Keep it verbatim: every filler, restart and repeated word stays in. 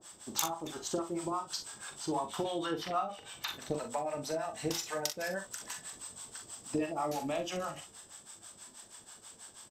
the top of the stuffing box. So I'll pull this up until it bottoms out, hits right there. Then I will measure